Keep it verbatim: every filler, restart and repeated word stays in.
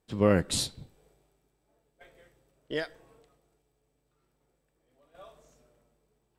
It works. Yeah.